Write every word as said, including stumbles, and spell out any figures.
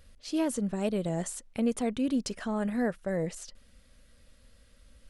She has invited us, and it's our duty to call on her first.